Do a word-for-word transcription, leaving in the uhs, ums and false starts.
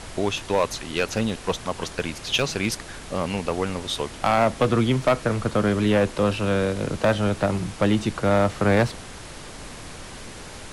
по ситуации и оценивать просто-напросто риск. Сейчас риск ну, довольно высокий. А по другим факторам, которые влияют тоже, та же там политика ФРС,